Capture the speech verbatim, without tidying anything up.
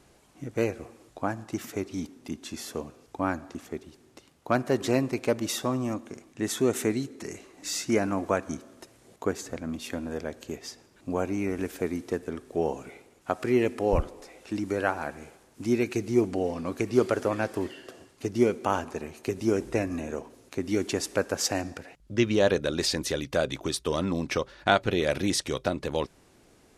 È vero, quanti feriti ci sono, quanti feriti, quanta gente che ha bisogno che le sue ferite siano guarite. Questa è la missione della Chiesa, guarire le ferite del cuore, aprire porte, liberare, dire che Dio è buono, che Dio perdona tutto, che Dio è Padre, che Dio è tenero, che Dio ci aspetta sempre. Deviare dall'essenzialità di questo annuncio apre a rischio tante volte